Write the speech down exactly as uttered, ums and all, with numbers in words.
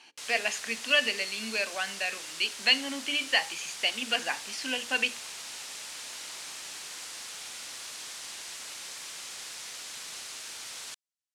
Per la scrittura delle lingue Rwanda-Rundi vengono utilizzati sistemi basati sull'alfabetismo.